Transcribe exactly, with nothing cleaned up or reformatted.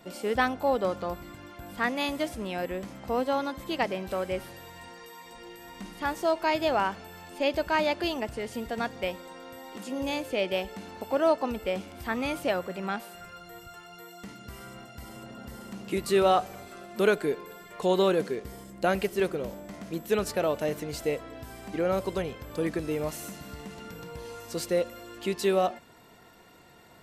集団行動とさんねん女子による向上の月が伝統です。三層会では生徒会役員が中心となっていち、にねん生で心を込めてさんねん生を送ります。宮中は努力、行動力、団結力のみっつの力を大切にしていろんなことに取り組んでいます。そして宮中は